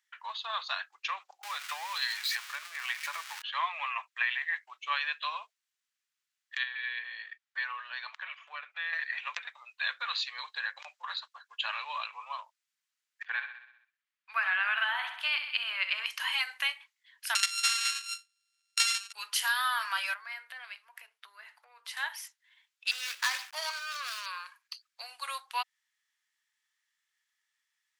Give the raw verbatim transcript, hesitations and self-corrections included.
cosas, o sea, escucho un poco de todo y siempre en mi lista de reproducción o en los playlists que escucho hay de todo. Eh, pero digamos que el fuerte es lo que te comenté, pero sí me gustaría como por eso, para escuchar algo, algo nuevo, diferente. Bueno, la verdad es que eh, he visto gente, o sea, escucha mayormente lo mismo que tú escuchas, y hay un, un grupo